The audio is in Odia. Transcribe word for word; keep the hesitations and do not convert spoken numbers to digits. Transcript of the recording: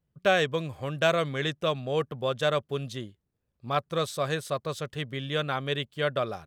ଟୋୟୋଟା ଏବଂ ହୋଣ୍ଡାର ମିଳିତ ମୋଟ ବଜାର ପୁଞ୍ଜି ମାତ୍ର ଶହେ ସତଷଠି ବିଲିୟନ୍ ଆମେରିକୀୟ ଡଲାର ।